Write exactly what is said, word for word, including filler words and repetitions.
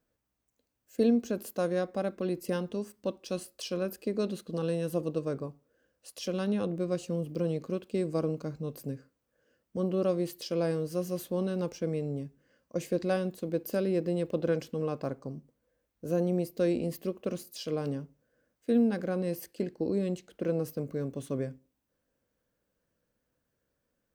Film przedstawia parę policjantów podczas strzeleckiego doskonalenia zawodowego. Strzelanie odbywa się z broni krótkiej w warunkach nocnych. Mundurowi strzelają za zasłony naprzemiennie, oświetlając sobie cel jedynie podręczną latarką. Za nimi stoi instruktor strzelania. Film nagrany jest z kilku ujęć, które następują po sobie.